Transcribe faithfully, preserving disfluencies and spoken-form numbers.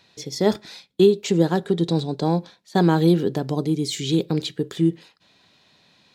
nécessaire et tu verras que de temps en temps, ça m'arrive d'aborder des sujets un petit peu plus